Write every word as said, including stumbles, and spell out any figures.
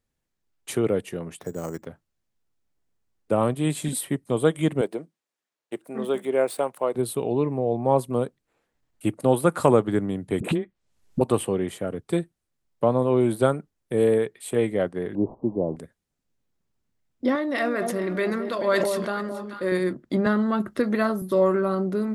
Çığır açıyormuş tedavide. Daha önce hiç, hiç hipnoza girmedim. Hipnoza girersem faydası olur mu olmaz mı? Hipnozda kalabilir miyim peki? O da soru işareti. Bana da o yüzden e, şey geldi, riskli geldi. Yani evet hani benim de o açıdan e, inanmakta biraz zorlandığım